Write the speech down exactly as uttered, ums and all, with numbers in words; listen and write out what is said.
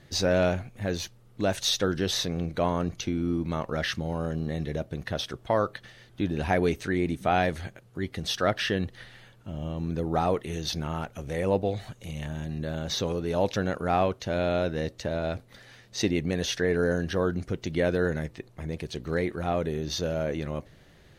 uh, has left Sturgis and gone to Mount Rushmore and ended up in Custer Park due to the Highway three eighty-five reconstruction. Um, the route is not available, and uh, so the alternate route uh, that uh, City Administrator Aaron Jordan put together, and I, th- I think it's a great route, is uh, you know